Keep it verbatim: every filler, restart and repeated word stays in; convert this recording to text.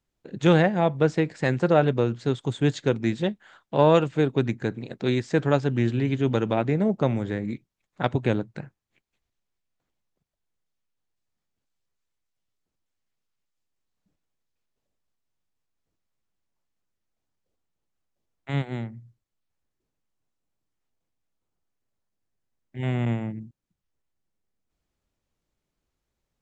जो है आप बस एक सेंसर वाले बल्ब से उसको स्विच कर दीजिए, और फिर कोई दिक्कत नहीं है। तो इससे थोड़ा सा बिजली की जो बर्बादी है ना वो कम हो जाएगी। आपको क्या लगता है? हम्म हम्म हम्म